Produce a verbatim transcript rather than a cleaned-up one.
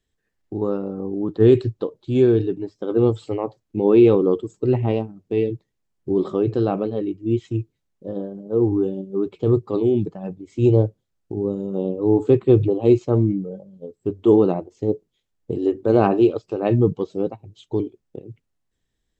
و- وطريقة التقطير اللي بنستخدمها في الصناعات الكيماوية والعطور في كل حاجة حرفيا، والخريطة اللي عملها الإدريسي، آه، و- وكتاب القانون بتاع ابن سينا، و- وفكر ابن الهيثم آه، في الضوء والعدسات اللي اتبنى عليه أصلا علم البصريات حديث كله، فاهم؟